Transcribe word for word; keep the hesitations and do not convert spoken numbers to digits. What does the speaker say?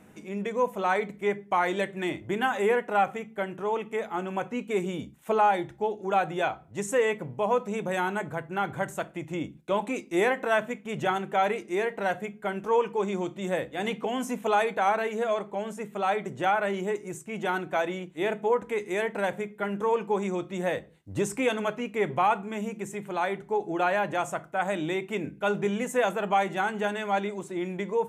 Indigo flight के pilot ने बिना एयर ट्रैफिक कंट्रोल के अनुमति के ही फ्लाइट को उड़ा दिया, जिससे एक बहुत ही भयानक घटना घट सकती थी। क्योंकि एयर ट्रैफिक की जानकारी एयर ट्रैफिक कंट्रोल को ही होती है, यानी कौन सी फ्लाइट आ रही है और कौन सी फ्लाइट जा रही है इसकी जानकारी एयरपोर्ट के एयर ट्रैफिक कंट्रोल को ही होती है, जिसकी अनुमति के बाद में ही किसी फ्लाइट को उड़ाया जा सकता है। लेकिन कल दिल्ली से अजरबैजान जाने वाली उस इंडिगो